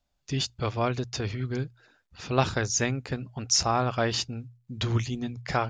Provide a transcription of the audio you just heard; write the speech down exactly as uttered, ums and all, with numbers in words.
Dicht bewaldete Hügel, flache Senken und zahlreichen Dolinen, Kar